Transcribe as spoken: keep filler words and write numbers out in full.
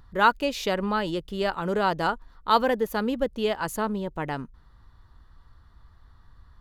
ராகேஷ் சர்மா இயக்கிய அனுராதா அவரது சமீபத்திய அசாமிய படம்.